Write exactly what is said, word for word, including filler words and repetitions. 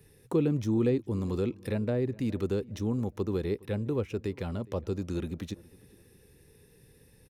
ഇക്കൊല്ലം ജൂലൈ ഒന്ന് മുതൽ രണ്ടായിരത്തി ഇരുപത് ജൂൺ മുപ്പത് വരെ രണ്ട് വർഷത്തേക്കാണ് പദ്ധതി ദീർഘിപ്പിച്ചിട്ടുള്ളത്.